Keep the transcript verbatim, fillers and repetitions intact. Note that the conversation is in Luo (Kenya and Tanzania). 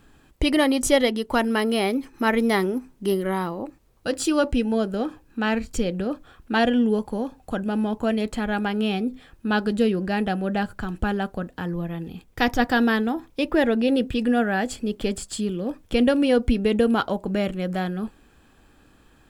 Pigno nitiere gi kwan mang'eny mar nyang' gi rao. Ochiwo pi modho, mar tedo, mar luoko kod mamoko ne tara mang'eny mag Jo-Uganda modak Kampala kod alworane. Kata kamano, ikwerogi ni pigno rach nikech chilo, kendo miyo pi bedo ma ok ber ne dhano.